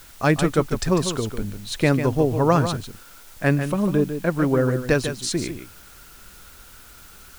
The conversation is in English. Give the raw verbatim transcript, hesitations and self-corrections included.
I took up the telescope and scanned the whole horizon, and found it everywhere a desert sea.